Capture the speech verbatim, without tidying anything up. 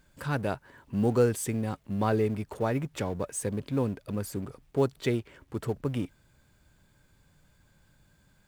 ꯃꯈꯥꯗ ꯃꯨꯘꯜꯁꯤꯡꯅ ꯃꯥꯂꯦꯝꯒꯤ ꯈ꯭ꯋꯥꯏꯗꯒꯤ ꯆꯥꯎꯕ ꯁꯦꯟꯃꯤꯠꯂꯣꯟ ꯑꯃꯁꯨꯡ ꯄꯣꯠ ꯆꯩ ꯄꯨꯊꯣꯛꯄꯒꯤ